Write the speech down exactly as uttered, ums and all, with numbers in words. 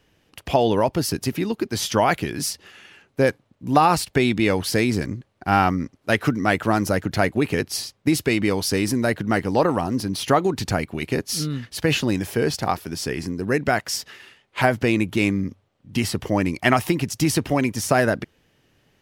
polar opposites. If you look at the strikers, that last B B L season, um, they couldn't make runs, they could take wickets. This B B L season, they could make a lot of runs and struggled to take wickets, mm. especially in the first half of the season. The Redbacks have been, again, disappointing. And I think it's disappointing to say that